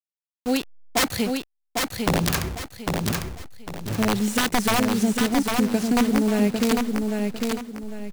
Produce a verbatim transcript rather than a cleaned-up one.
Oui, entrez. Oui, entrez. Entrez. Entrez. Euh, Lisa, désolé de vous interrompre, une personne demande à l'accueil, demande à l'accueil, demande à l'accueil.